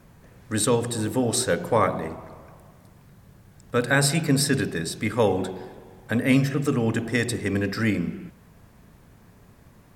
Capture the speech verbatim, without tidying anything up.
resolved to divorce her quietly. But as he considered this, behold, an angel of the Lord appeared to him in a dream.